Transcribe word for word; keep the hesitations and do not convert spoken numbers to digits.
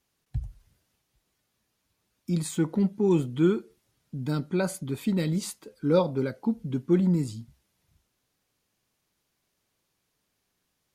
Il se compose de d'un place de finaliste lors de la Coupe de Polynésie.